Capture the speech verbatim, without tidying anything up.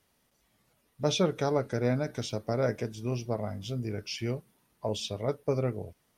Va cercar la carena que separa aquests dos barrancs en direcció al Serrat Pedregó.